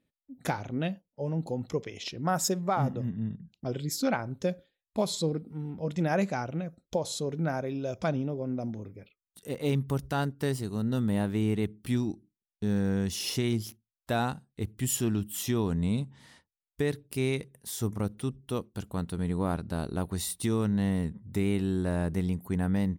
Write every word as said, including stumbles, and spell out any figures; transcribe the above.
carne o non compro pesce, ma se vado mm-hmm. al ristorante posso ordinare carne, posso ordinare il panino con l'hamburger. È importante secondo me avere più eh, scelta e più soluzioni, perché soprattutto per quanto mi riguarda la questione del, dell'inquinamento